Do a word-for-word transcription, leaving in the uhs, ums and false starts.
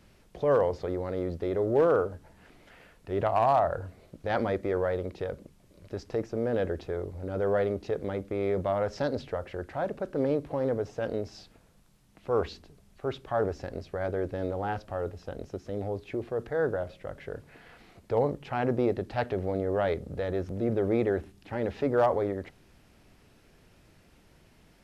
plural, so you want to use data were, data are. That might be a writing tip. This takes a minute or two. Another writing tip might be about a sentence structure. Try to put the main point of a sentence first, first part of a sentence rather than the last part of the sentence. The same holds true for a paragraph structure. Don't try to be a detective when you write. That is, leave the reader trying to figure out what you're